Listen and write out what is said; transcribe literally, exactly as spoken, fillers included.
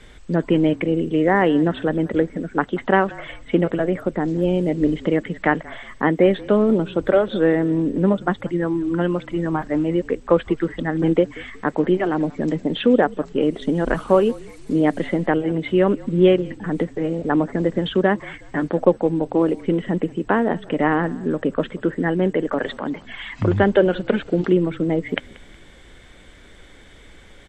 no tiene credibilidad, y no solamente lo dicen los magistrados, sino que lo dijo también el Ministerio Fiscal. Ante esto, nosotros eh, no hemos más tenido, no hemos tenido más remedio que constitucionalmente acudir a la moción de censura, porque el señor Rajoy ni ha presentado la dimisión, y él, antes de la moción de censura, tampoco convocó elecciones anticipadas, que era lo que constitucionalmente le corresponde. Por lo tanto, nosotros cumplimos una exigencia